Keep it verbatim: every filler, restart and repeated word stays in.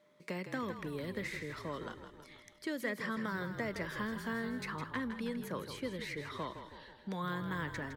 该道别的时候了。就在他们带着憨憨朝岸边走去的时候，莫安娜转